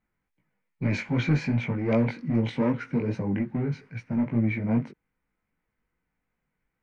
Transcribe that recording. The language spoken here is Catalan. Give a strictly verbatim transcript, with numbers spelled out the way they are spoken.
Les fosses sensorials i els solcs de les aurícules estan aprovisionats